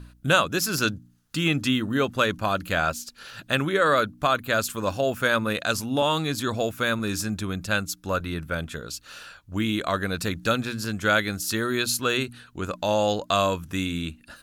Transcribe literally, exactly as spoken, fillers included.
No, this is a D and D Real Play podcast, and we are a podcast for the whole family as long as your whole family is into intense, bloody adventures. We are going to take Dungeons and Dragons seriously with all of the